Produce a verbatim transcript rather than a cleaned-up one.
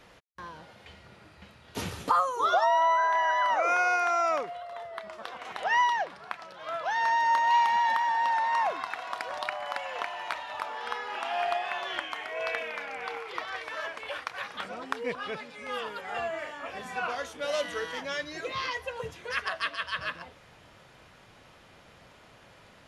Is the marshmallow dripping on you? Yeah, it's only dripping.